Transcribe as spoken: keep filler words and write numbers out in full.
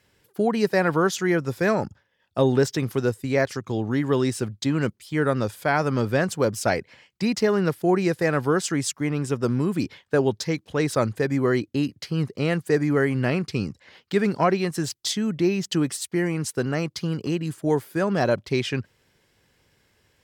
fortieth anniversary of the film. A listing for the theatrical re-release of Dune appeared on the Fathom Events website, detailing the fortieth anniversary screenings of the movie that will take place on February eighteenth and February nineteenth, giving audiences two days to experience the nineteen eighty-four film adaptation